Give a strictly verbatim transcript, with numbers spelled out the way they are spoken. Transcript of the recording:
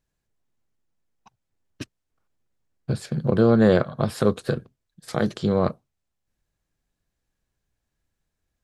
確かに。俺はね、朝起きたら、最近は